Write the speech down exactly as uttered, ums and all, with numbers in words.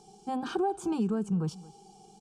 하루아침에 이루어진 것입니다.